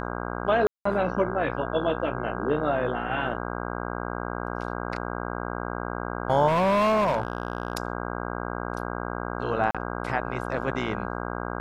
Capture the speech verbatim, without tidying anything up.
ไม่อนาคตใหม่เขาเอามาจากหนังเรื่องอะไรล่ะอ๋อดูละ Katniss Everdeen